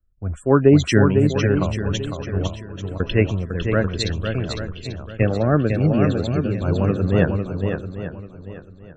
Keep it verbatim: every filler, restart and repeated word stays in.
When four days' journey was partaking of their breakfast in camp, an alarm of Indians was given by one of the men.